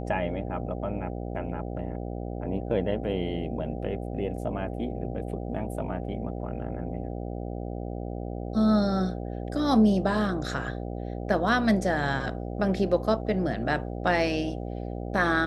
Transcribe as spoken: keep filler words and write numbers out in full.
ใจไหมครับแล้วก็นับการนับไหมฮะอันนี้เคยได้ไปเหมือนไปเรียนสมาธิหรือไปฝึกนั่งสมาธิมาก่อนหน้านั้นไหมครับเออก็มีบ้างค่ะ แต่ว่ามันจะบางทีโบก็เป็นเหมือนแบบไปตาม